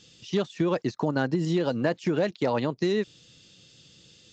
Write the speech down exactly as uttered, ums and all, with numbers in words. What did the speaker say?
Sur est-ce qu'on a un désir naturel qui est orienté